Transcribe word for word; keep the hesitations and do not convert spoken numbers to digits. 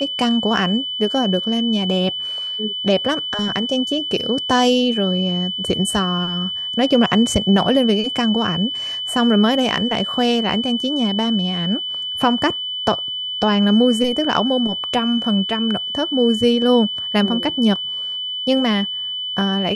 cái căn của ảnh được là được lên nhà đẹp, Ừ. đẹp lắm. Ờ, ảnh trang trí kiểu Tây rồi à, xịn sò, nói chung là ảnh xịn nổi lên vì cái căn của ảnh. Xong rồi mới đây ảnh lại khoe là ảnh trang trí nhà ba mẹ ảnh phong cách to- toàn là Muji, tức là ổng mua một trăm phần trăm nội thất Muji luôn, làm phong Ừ. cách Nhật. Nhưng mà ờ, lại